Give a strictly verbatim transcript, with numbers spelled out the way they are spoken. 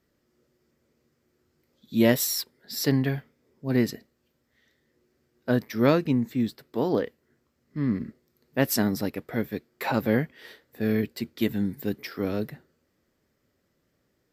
Yes, Cinder? What is it? A drug-infused bullet? Hmm, that sounds like a perfect cover for to give him the drug.